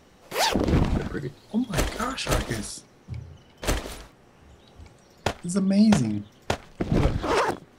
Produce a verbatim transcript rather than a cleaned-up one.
Oh my gosh, Arcus. This is amazing.